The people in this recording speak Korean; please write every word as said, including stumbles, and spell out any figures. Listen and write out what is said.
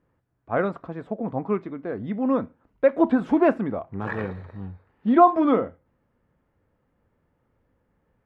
바이런 스캇이 속공 덩크를 찍을 때 이분은 백코트에서 수비했습니다. 맞아요. 음. 이런 분을